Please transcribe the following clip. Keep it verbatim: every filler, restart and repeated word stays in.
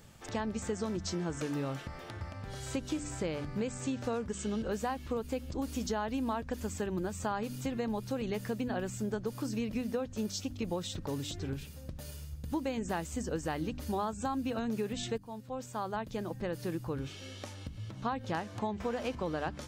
Ken bir sezon için hazırlıyor. sekiz S. Massey Ferguson'un özel Protect U ticari marka tasarımına sahiptir ve motor ile kabin arasında dokuz virgül dört inçlik bir boşluk oluşturur. Bu benzersiz özellik, muazzam bir ön görüş ve konfor sağlarken operatörü korur. Parker, konfora ek olarak,